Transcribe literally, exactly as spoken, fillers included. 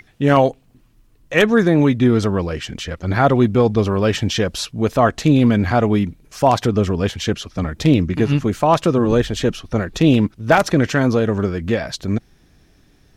You know, everything we do is a relationship. And how do we build those relationships with our team, and how do we foster those relationships within our team? Because mm-hmm. if we foster the relationships within our team, that's going to translate over to the guest. And